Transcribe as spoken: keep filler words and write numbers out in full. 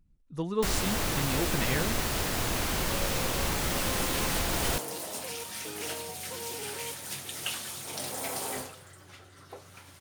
The little seat in the open air?